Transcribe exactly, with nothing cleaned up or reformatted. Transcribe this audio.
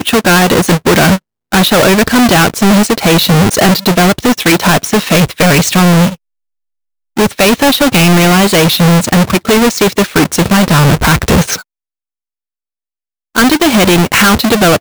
spiritual guide is a Buddha, I shall overcome doubts and hesitations and develop the three types of faith very strongly. With faith I shall gain realizations and quickly receive the fruits of my Dharma practice. Under the heading How to Develop